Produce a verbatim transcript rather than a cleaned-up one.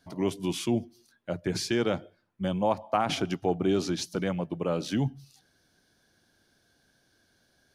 Mato Grosso do Sul é a terceira menor taxa de pobreza extrema do Brasil.